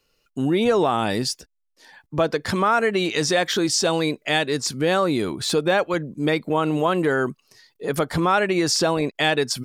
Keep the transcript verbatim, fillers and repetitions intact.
realized, but the commodity is actually selling at its value. So that would make one wonder, if a commodity is selling at its